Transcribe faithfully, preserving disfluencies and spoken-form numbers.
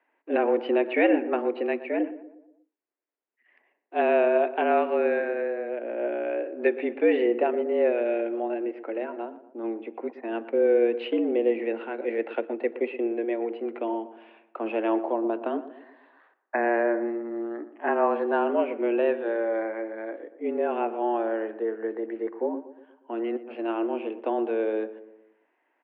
La routine actuelle, ma routine actuelle. Euh, alors, euh, depuis peu, j'ai terminé euh, mon année scolaire, là. Donc, du coup, c'est un peu chill, mais là, je vais te, ra- je vais te raconter plus une de mes routines quand, quand j'allais en cours le matin. Euh, alors, généralement, je me lève euh, une heure avant euh, le, dé- le début des cours. En une heure, généralement, j'ai le temps de,